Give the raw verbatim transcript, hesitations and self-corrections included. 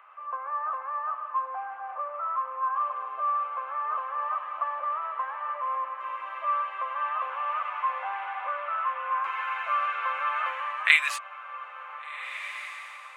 Hey, this